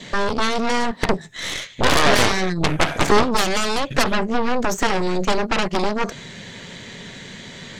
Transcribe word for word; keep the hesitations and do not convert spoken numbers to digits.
Sí, bueno, capaz de una entonces no entiendo para qué les votaron.